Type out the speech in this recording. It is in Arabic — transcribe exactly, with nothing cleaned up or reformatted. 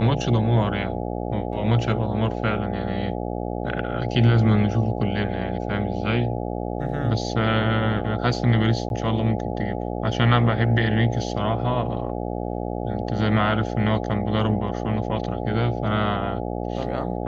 ماتش دمار يعني. هو ماتش هيبقى دمار فعلا يعني. آه، أكيد لازم نشوفه كلنا يعني، فاهم إزاي؟ مهم. بس آه، حاسس إن باريس إن شاء الله ممكن تجيب، عشان أنا بحب إنريكي الصراحة. آه، أنت زي ما عارف إن هو كان بيدرب برشلونة فترة كده، فأنا طب يا عم